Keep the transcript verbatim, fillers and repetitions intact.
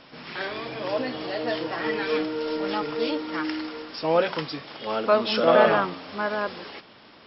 السلام عليكم. وعليكم السلام. مرحبا.